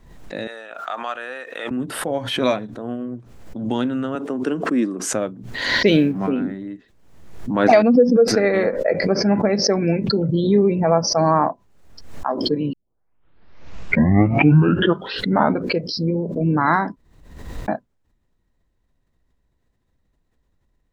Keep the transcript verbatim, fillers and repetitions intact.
é, a maré é muito forte lá, então o banho não é tão tranquilo, sabe? Sim, mas, sim. Mas... É, eu não sei se você... É que você não conheceu muito o Rio em relação a, ao turismo. Eu tô meio que acostumada, porque aqui o, o mar...